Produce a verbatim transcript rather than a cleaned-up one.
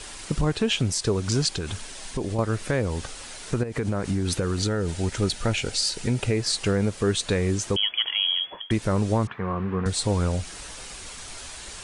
The partition still existed, but water failed, for they could not use their reserve, which was precious, in case during the first days the be found wanting on lunar soil.